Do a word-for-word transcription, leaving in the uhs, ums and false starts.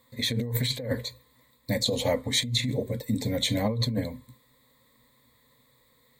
is erdoor versterkt, net zoals haar positie op het internationale toneel.